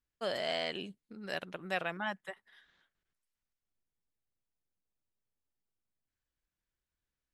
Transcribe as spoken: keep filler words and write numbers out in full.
de, de, de remate.